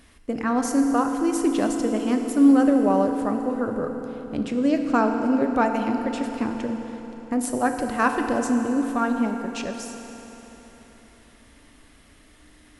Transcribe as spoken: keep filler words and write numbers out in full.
Then Allison thoughtfully suggested a handsome leather wallet for Uncle Herbert, and Julia Cloud lingered by the handkerchief counter and selected half a dozen new fine handkerchiefs.